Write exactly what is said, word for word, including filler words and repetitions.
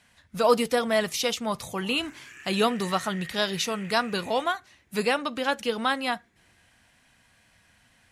ועוד יותר מ-אלף ושש מאות חולים. היום דווח על מקרה ראשון גם ברומא וגם בבירת גרמניה,